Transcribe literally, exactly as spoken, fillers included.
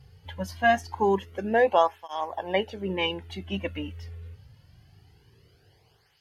It was first called the Mobile File and later renamed to Gigabeat.